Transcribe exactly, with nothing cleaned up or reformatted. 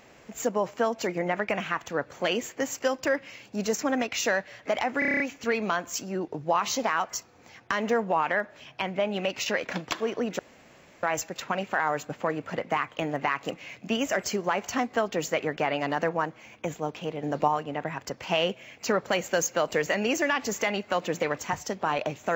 Sensible filter. You're never going to have to replace this filter. You just want to make sure that every three months you wash it out underwater, and then you make sure it completely dries for twenty-four hours before you put it back in the vacuum. These are two lifetime filters that you're getting. Another one is located in the ball. You never have to pay to replace those filters. And these are not just any filters. They were tested by a third